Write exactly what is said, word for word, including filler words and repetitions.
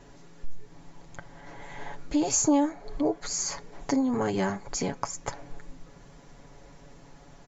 песня упс ты не моя текст